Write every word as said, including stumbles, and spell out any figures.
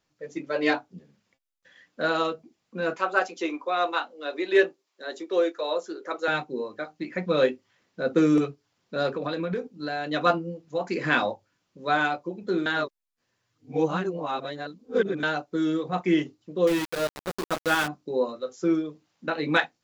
Pennsylvania. Uh, tham gia chương trình qua mạng uh, Viễn Liên, uh, chúng tôi có sự tham gia của các vị khách mời uh, từ uh, Cộng hòa Liên bang Đức là nhà văn Võ Thị Hảo, và cũng từ uh, Mùa Hai Đông Hòa và nhà từ Hoa Kỳ chúng tôi uh, có sự tham gia của luật sư Đặng Đình Mạnh.